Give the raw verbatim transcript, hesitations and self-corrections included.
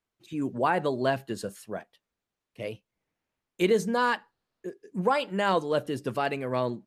to you why the left is a threat. Okay. It is not right now. The left is dividing around